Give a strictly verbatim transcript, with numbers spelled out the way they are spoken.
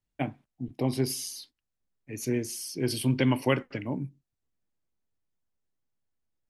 Ah, entonces, ese es, ese es un tema fuerte, ¿no?